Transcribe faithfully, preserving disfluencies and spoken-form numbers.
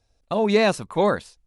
Oh yes, of course.